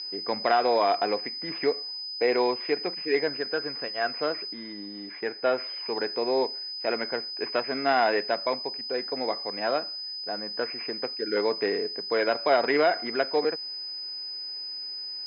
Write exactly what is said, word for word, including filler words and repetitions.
eh, comprado a, a lo ficticio, pero cierto que sí dejan ciertas enseñanzas y ciertas, sobre todo, si a lo mejor estás en una etapa un poquito ahí como bajoneada, la neta sí siento que luego te, te puede dar para arriba, y Black Cover